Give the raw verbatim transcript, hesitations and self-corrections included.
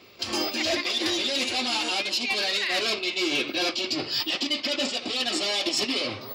Ile kama ameshikwa na roho nini ndio kitu, lakini kabla sijapeana zawadi, si ndio?